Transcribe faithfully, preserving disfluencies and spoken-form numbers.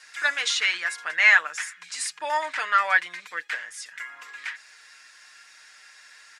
Para mexer e as panelas despontam na ordem de importância.